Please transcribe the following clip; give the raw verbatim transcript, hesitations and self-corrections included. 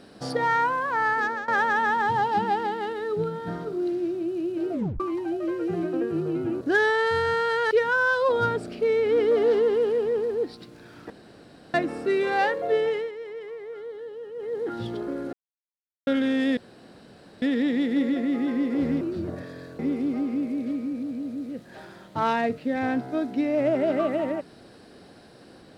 I can't forget